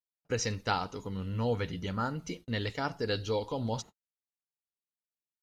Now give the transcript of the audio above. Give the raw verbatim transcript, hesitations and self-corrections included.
presentato come un nove di diamanti nelle carte da gioco Most